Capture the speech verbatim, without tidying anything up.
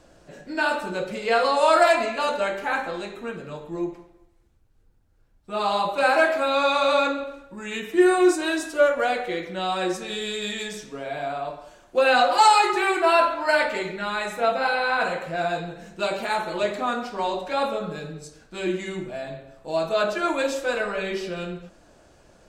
Not to the P L O or any other Catholic criminal group. The Vatican refuses to recognize Israel. Well, I do not recognize the Vatican, the Catholic-controlled governments, the U N, or the Jewish Federation.